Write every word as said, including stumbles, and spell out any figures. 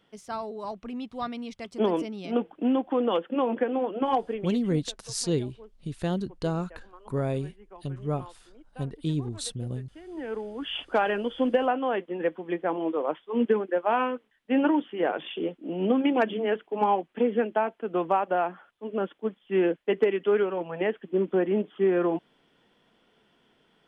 Sau au primit oamenii ăștia cetățenie? Nu, nu, nu cunosc. Nu, încă nu, nu au primit. When he reached the sea, he found it dark, grey and rough and evil smelling. Ruși care nu sunt de la noi din Republica Moldova, sunt de undeva din Rusia și nu-mi imaginez cum au prezentat dovada. Sunt născuți pe teritoriul românesc din părinți români.